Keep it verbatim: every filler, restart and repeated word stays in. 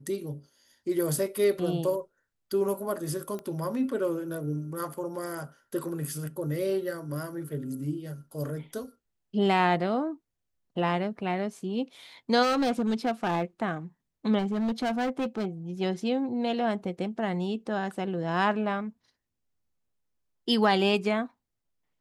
contigo. Y yo sé que de Sí, pronto tú no compartiste con tu mami, pero en alguna forma te comunicaste con ella, mami, feliz día, ¿correcto? claro, claro, claro, sí. No, me hace mucha falta. Me hace mucha falta y pues yo sí me levanté tempranito a saludarla. Igual ella.